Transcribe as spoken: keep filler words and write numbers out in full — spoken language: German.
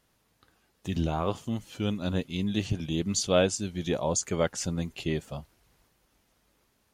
Die Larven führen eine ähnliche Lebensweise wie die ausgewachsenen Käfer.